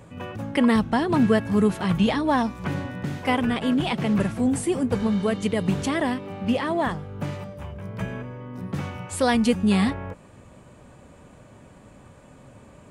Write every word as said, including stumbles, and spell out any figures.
Kenapa membuat huruf A di awal? Karena ini akan berfungsi untuk membuat jeda bicara di awal. Selanjutnya,